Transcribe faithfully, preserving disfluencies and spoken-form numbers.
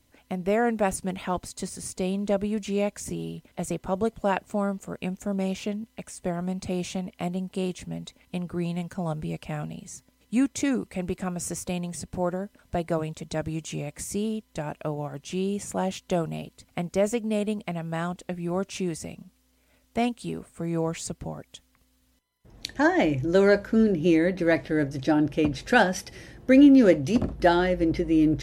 and their investment helps to sustain W G X C as a public platform for information, experimentation, and engagement in Greene and Columbia counties. You too can become a sustaining supporter by going to w g x c dot org slash donate and designating an amount of your choosing. Thank you for your support. Hi, Laura Kuhn here, Director of the John Cage Trust, bringing you a deep dive into the